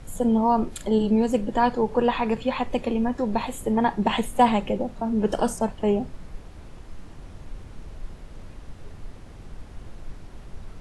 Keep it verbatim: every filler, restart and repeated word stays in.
بحس ان هو الميوزك بتاعته وكل حاجة فيه حتى كلماته بحس ان انا بحسها كده، فاهم، بتأثر فيا.